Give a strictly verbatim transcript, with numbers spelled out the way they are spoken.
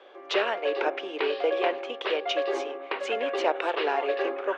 Già nei papiri degli antichi egizi si inizia a parlare di